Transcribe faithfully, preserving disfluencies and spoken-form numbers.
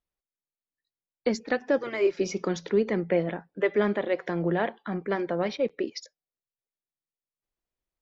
Es tracta d'un edifici construït en pedra, de planta rectangular amb planta baixa i pis.